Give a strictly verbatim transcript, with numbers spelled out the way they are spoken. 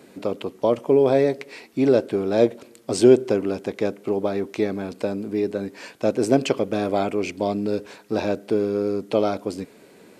tartott parkolóhelyek, illetőleg a zöld területeket próbáljuk kiemelten védeni. Tehát ez nem csak a belvárosban lehet találkozni.